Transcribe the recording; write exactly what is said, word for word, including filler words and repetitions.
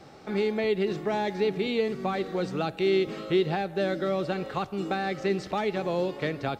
He made his brags, if he in fight was lucky, he'd have their girls and cotton bags in spite of old Kentucky.